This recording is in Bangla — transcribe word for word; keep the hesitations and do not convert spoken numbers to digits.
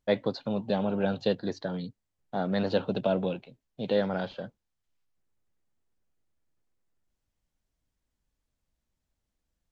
এক বছরের মধ্যে আমার ব্রাঞ্চে অ্যাটলিস্ট আমি ম্যানেজার হতে পারবো আর কি, এটাই আমার আশা।